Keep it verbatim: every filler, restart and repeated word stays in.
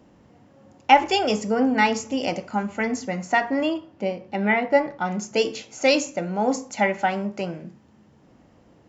Everything is going nicely at the conference when suddenly the American on stage says the most terrifying thing.